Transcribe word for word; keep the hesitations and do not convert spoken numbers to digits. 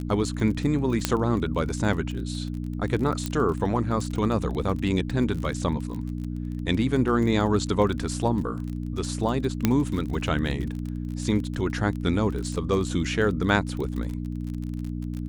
I was continually surrounded by the savages. I could not stir from one house to another without being attended by some of them, and even during the hours devoted to slumber, the slightest movement which I made seemed to attract the notice of those who shared the mats with me.